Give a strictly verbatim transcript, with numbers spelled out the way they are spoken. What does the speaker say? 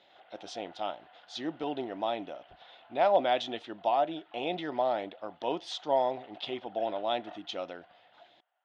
at the same time. So you're building your mind up. Now imagine if your body and your mind are both strong and capable and aligned with each other.